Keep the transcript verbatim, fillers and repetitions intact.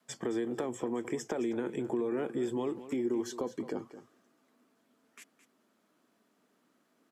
Es presenta en forma cristal·lina, incolora i és molt higroscòpica.